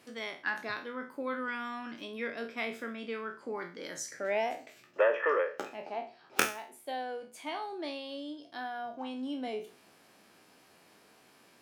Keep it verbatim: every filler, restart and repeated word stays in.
that I've got the recorder on and you're okay for me to record this, correct? That's correct. Okay. All right. So tell me uh, when you moved.